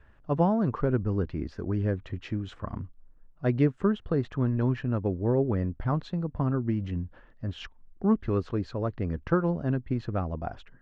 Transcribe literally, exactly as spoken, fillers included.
Of all incredibilities that we have to choose from, I give first place to a notion of a whirlwind pouncing upon a region and scrupulously selecting a turtle and a piece of alabaster.